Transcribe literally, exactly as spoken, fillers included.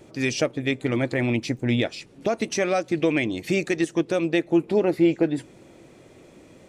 optzeci și șapte de kilometri ai municipiului Iași. Toate celelalte domenii, fie că discutăm de cultură, fie că discutăm